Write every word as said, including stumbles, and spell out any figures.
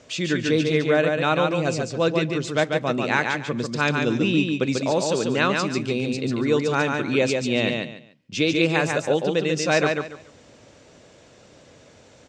Shooter J J Redick not only has a plugged-in perspective on the action from his time in the league, but he's also announcing the games in real time for E S P N. J J has the ultimate insider